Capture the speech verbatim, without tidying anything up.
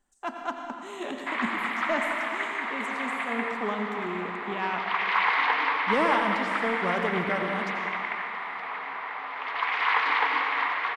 it's just, it's just so clunky. Yeah. Yeah, I'm just so glad that we've got lunch.